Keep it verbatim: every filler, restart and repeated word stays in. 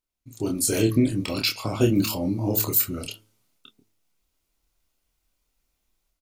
wurden selten im deutschsprachigen Raum aufgeführt.